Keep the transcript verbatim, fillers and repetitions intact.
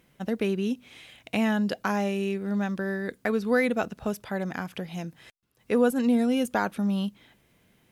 another baby. And I remember I was worried about the postpartum after him. It wasn't nearly as bad for me.